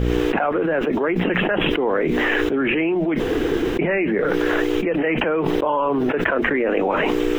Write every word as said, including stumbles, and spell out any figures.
touted as a great success story. The regime would behavior, yet NATO bombed the country anyway.